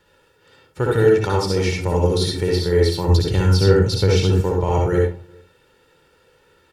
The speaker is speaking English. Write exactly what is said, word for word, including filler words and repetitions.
for courage and consolation for all those who face various forms of cancer, especially for Bob Ray.